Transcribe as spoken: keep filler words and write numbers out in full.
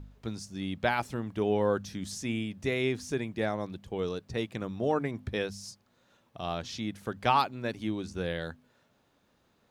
opens the bathroom door to see Dave sitting down on the toilet, taking a morning piss. Uh, she'd forgotten that he was there.